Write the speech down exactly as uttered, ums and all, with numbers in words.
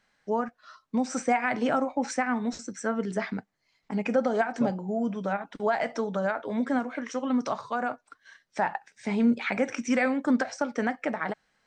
مشوار نص ساعة، ليه أروحه في ساعة ونص بسبب الزحمة؟ أنا كده ضيعت صح. مجهود وضيعت وقت وضيعت، وممكن أروح الشغل متأخرة. ف- فاهمني، حاجات كتير أوي ممكن تحصل تنكد عليا.